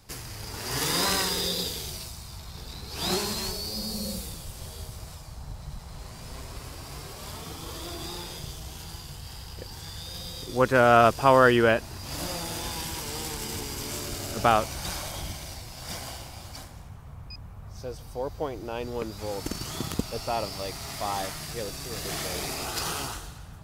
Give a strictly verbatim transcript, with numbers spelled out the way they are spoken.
What uh, power are you at? About. It says four point nine one volts. That's out of like five. Here, let's see what this says.